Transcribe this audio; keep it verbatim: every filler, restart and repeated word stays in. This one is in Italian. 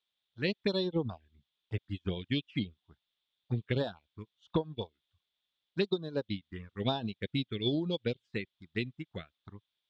Lettera ai Romani, episodio cinque. Un creato sconvolto. Leggo nella Bibbia, in Romani capitolo uno, versetti ventiquattro